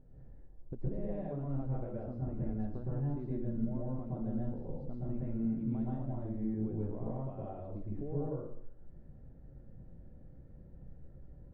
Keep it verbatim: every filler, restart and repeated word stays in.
But today I want to talk about something that's perhaps even more fundamental, something you might want to do with raw files before